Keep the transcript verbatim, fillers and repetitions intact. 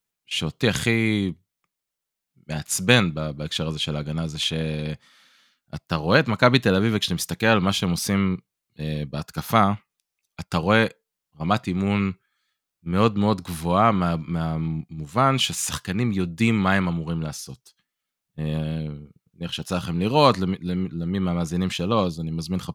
שאותי הכי מעצבן בהקשר הזה של ההגנה, זה שאתה רואה את מכבי תל אביב, וכשאתה מסתכל על מה שהם עושים בהתקפה, אתה רואה רמת אימון מאוד מאוד גבוהה, מה, מהמובן ששחקנים יודעים מה הם אמורים לעשות. איך שיצא לכם לראות, למי מהמאזינים שלו, אז אני מזמין לך